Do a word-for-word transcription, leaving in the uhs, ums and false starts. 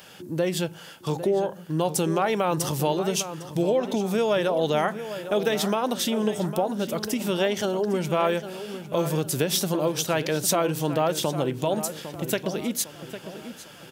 Deze record natte meimaand gevallen, dus behoorlijke hoeveelheden al daar. En ook deze maandag zien we nog een band met actieve regen- en onweersbuien over het westen van Oostenrijk en het zuiden van Duitsland. Nou, die band die trekt nog iets...